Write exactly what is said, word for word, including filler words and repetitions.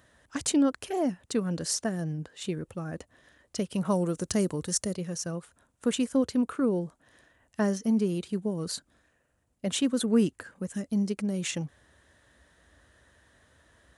"I do not care to understand," she replied, taking hold of the table to steady herself, for she thought him cruel, as indeed he was, and she was weak with her indignation.